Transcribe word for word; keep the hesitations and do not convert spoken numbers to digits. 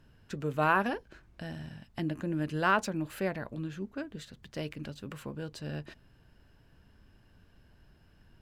te bewaren. Uh, en dan kunnen we het later nog verder onderzoeken. Dus dat betekent dat we bijvoorbeeld... Uh,